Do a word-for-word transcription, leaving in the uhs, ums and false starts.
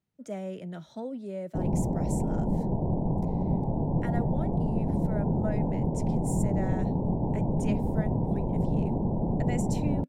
day in the whole year that I express love. And I want you for a moment to consider a different point of view. And there's two